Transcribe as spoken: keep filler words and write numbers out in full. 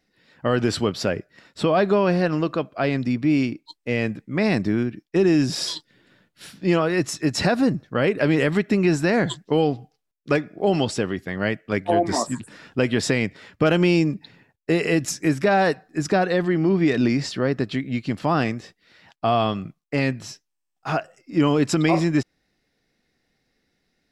or this website. So I go ahead and look up I M D B, and man, dude, it is, you know, it's it's heaven, right? I mean, everything is there. Well, like almost everything, right? Like you're just, like you're saying. But I mean, it, it's it's got it's got every movie at least, right, that you you can find, um, and uh, you know, it's amazing oh. to.